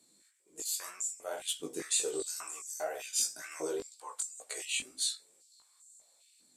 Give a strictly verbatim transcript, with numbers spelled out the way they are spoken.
defending various potential landing areas and other important locations.